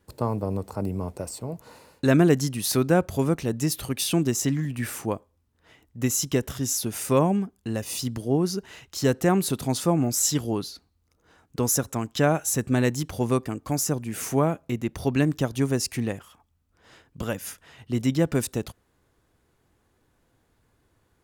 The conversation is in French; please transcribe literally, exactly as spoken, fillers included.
important dans notre alimentation. La maladie du soda provoque la destruction des cellules du foie. Des cicatrices se forment, la fibrose, qui à terme se transforme en cirrhose. Dans certains cas, cette maladie provoque un cancer du foie et des problèmes cardiovasculaires. Bref, les dégâts peuvent être